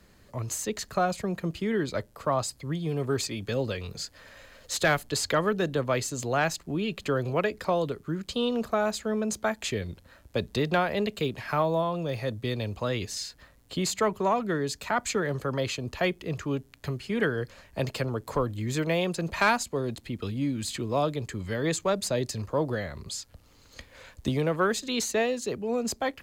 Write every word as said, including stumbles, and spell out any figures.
on six classroom computers across three university buildings. Staff discovered the devices last week during what it called routine classroom inspection, but did not indicate how long they had been in place. Keystroke loggers capture information typed into a computer and can record usernames and passwords people use to log into various websites and programs. The university says it will inspect